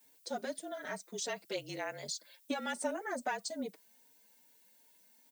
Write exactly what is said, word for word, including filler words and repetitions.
تا بتونن از پوشک بگیرنش، یا مثلا از بچه می